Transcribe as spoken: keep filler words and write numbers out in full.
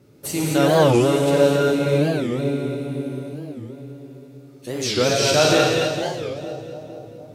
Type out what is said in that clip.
شب